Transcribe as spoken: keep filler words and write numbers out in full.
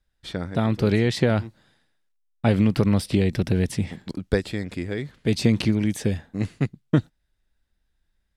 Tam to riešia. Aj vnútornosti, aj toto veci. Pečienky, hej? Pečienky ulice.